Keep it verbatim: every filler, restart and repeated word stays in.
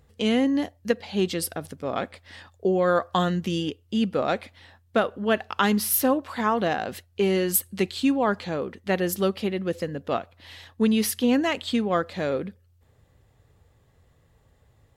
in the pages of the book or on the ebook. But what I'm so proud of is the Q R code that is located within the book. When you scan that Q R code,